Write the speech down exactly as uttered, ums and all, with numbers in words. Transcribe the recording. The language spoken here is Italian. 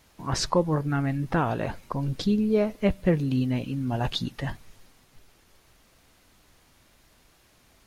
A scopo ornamentale, conchiglie e perline in malachite.